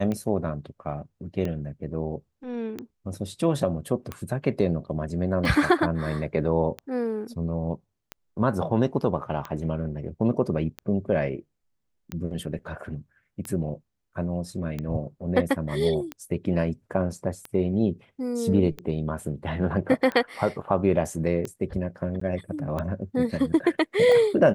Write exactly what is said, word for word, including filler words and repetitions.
み相談とか受けるんだけど、うん。まあ、そう視聴者もちょっとふざけてんのか真面目なのかわかんないんだけど、うん。その、まず褒め言葉から始まるんだけど、褒め言葉いっぷんくらい文章で書くの。いつも、加納姉妹のお姉様の素敵な一貫した姿勢に痺れていますみたいな、なんかファ、ファビュラスで素敵な考え方は、みたいな。普段